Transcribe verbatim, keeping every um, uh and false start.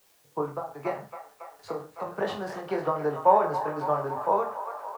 pulled back again. So compression is in case down a little forward, the spring is down a little forward.